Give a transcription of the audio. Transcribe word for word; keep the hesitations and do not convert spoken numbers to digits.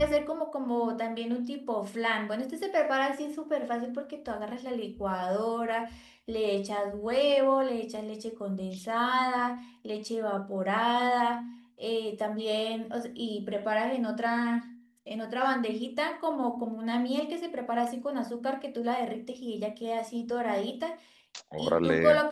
hacer como, como también un tipo flan. Bueno, este se prepara así súper fácil porque tú agarras la licuadora, le echas huevo, le echas leche condensada, leche evaporada, eh, también, o sea, y preparas en otra, en otra bandejita como, como una miel que se prepara así con azúcar que tú la derrites y ella queda así doradita. Y tú Órale. colocas